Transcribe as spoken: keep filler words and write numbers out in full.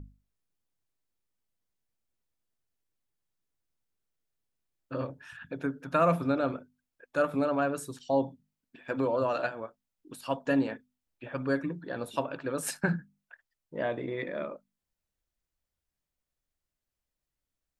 اه. انت أنت تعرف ان انا تعرف ان انا معايا بس اصحاب بيحبوا يقعدوا على قهوه، واصحاب تانية بيحبوا ياكلوا، يعني اصحاب اكل بس. يعني